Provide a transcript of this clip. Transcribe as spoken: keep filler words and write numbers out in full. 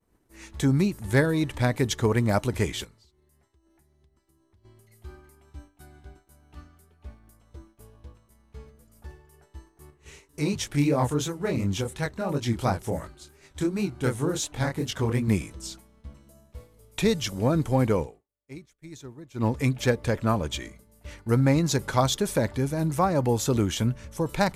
to meet varied package coating applications. H P offers a range of technology platforms to meet diverse package coating needs. T I G one point oh, H P's original inkjet technology, remains a cost-effective and viable solution for package